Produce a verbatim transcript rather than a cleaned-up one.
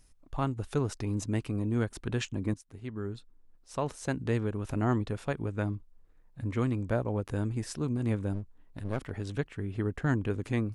Upon the Philistines making a new expedition against the Hebrews, Saul sent David with an army to fight with them, and joining battle with them he slew many of them, and after his victory he returned to the king.